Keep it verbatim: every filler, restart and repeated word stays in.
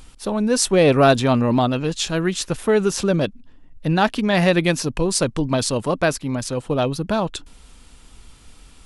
So in this way, Rodion Romanovich, I reached the furthest limit. In knocking my head against the post, I pulled myself up, asking myself what I was about.